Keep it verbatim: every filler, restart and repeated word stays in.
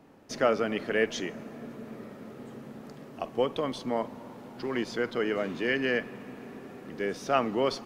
iskazanih reči, a potom smo čuli Sveto evanđelje gde je sam Gospod